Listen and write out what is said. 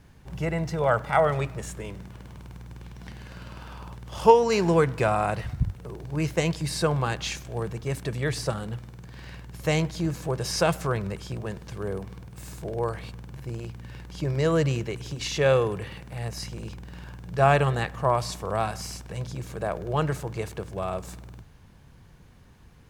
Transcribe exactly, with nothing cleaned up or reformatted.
get into our power and weakness theme. Holy Lord God, we thank you so much for the gift of your Son. Thank you for the suffering that he went through, for the humility that he showed as he died on that cross for us. Thank you for that wonderful gift of love.